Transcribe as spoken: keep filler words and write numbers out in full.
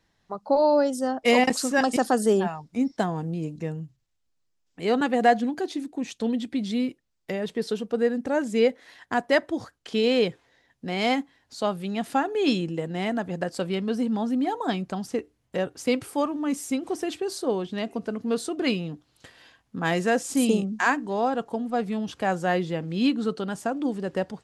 Uma coisa? Ou como Essa, é que você vai fazer? então, então, amiga, eu, na verdade, nunca tive costume de pedir eh, as pessoas para poderem trazer, até porque, né, só vinha família, né? Na verdade, só vinha meus irmãos e minha mãe. Então, se- eh, sempre foram umas cinco ou seis pessoas, né? Contando com meu sobrinho. Mas assim, Sim. agora, como vai vir uns casais de amigos, eu tô nessa dúvida, até